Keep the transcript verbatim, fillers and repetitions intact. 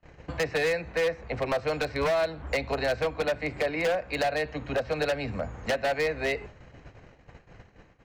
Antecedentes, información residual, en coordinación con la Fiscalía y la reestructuración de la misma, y a través de